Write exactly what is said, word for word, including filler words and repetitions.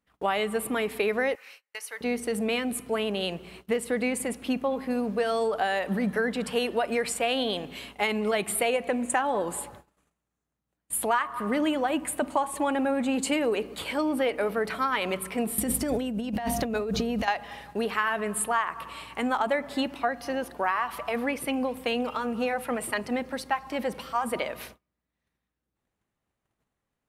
Why is this my favorite? This reduces mansplaining. This reduces people who will uh, regurgitate what you're saying and like say it themselves. Slack really likes the plus one emoji too. It kills it over time. It's consistently the best emoji that we have in Slack. And the other key part to this graph, every single thing on here from a sentiment perspective is positive.